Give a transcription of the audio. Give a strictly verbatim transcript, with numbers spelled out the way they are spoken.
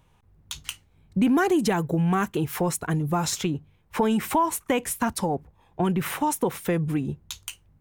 The manager go mark im first anniversary for im first tech startup on the first of February.